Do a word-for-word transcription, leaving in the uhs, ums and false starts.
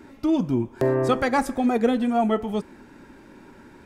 tudo. Se eu pegasse como é grande meu amor por você...